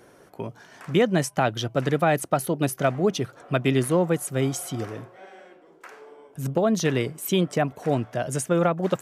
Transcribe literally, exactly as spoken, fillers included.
Бедность также подрывает способность рабочих мобилизовывать свои силы. С Бонджели Синтия Мхонта за свою работу в